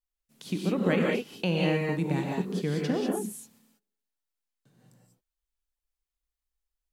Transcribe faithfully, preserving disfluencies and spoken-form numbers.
cute little break, and we'll be back with Kira Jones.